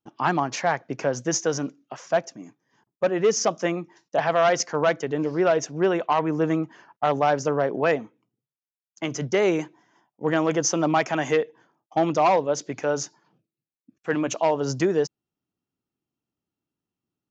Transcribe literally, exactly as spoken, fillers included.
I'm on track because this doesn't affect me. But it is something to have our eyes corrected and to realize, really, are we living our lives the right way? And today, we're going to look at something that might kind of hit home to all of us because pretty much all of us do this.